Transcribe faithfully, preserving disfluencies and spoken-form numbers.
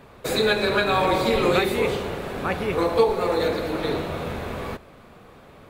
Στείνεται με ένα οργήλο ύφος, πρωτόγνωρο για τη Βουλή.